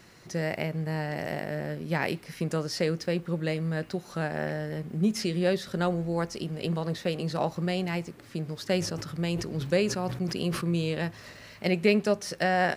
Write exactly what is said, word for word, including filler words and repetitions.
En uh, ja, ik vind dat het C O twee probleem uh, toch uh, niet serieus genomen wordt in, in Waddinxveen in zijn algemeenheid. Ik vind nog steeds dat de gemeente ons beter had moeten informeren. En ik denk dat uh,